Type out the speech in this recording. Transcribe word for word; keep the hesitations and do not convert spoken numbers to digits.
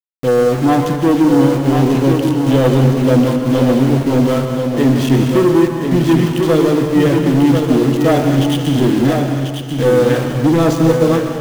E, mantıklı olur mu? Burada cihazları kullanmak, kullanmalı o konuda endişe ediyor ve güncelik tutarlalık bir yer kurmayı istiyoruz. Tabii üstü üzerine. E, binasına kadar